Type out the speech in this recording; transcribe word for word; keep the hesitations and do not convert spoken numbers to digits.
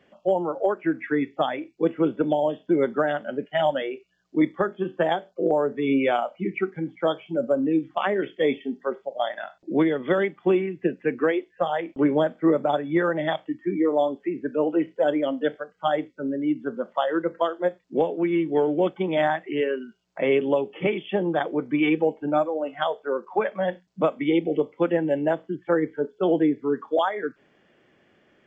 former orchard tree site, which was demolished through a grant of the county. We purchased that for the uh, future construction of a new fire station for Salina. We are very pleased. It's a great site. We went through about a year and a half to two year long feasibility study on different sites and the needs of the fire department. What we were looking at is a location that would be able to not only house their equipment, but be able to put in the necessary facilities required